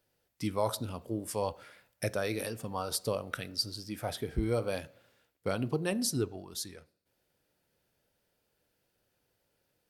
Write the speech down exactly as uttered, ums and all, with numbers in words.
de voksne har brug for, at der ikke er alt for meget støj omkring det, så de faktisk kan høre, hvad børnene på den anden side af bordet siger.